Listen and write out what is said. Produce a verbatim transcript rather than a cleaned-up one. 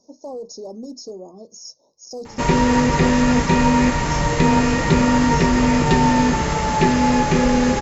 Authority on meteorites stated